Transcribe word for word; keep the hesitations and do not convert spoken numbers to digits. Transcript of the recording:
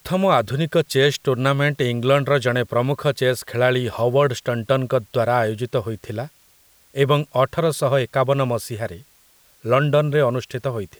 ପ୍ରଥମ ଆଧୁନିକ chess tournament ଇଂଲଣ୍ଡର ଜଣେ ପ୍ରମୁଖ ଚେସ୍ ଖେଳାଳି ହୱାର୍ଡ ଷ୍ଟଣ୍ଟନଙ୍କ ଦ୍ୱାରା ଆୟୋଜିତ ହୋଇଥିଲା ଏବଂ ଅଠର ଶହ ଏକାବନ ମସିହାରେ ଲଣ୍ଡନରେ ଅନୁଷ୍ଠିତ ହୋଇଥିଲା ।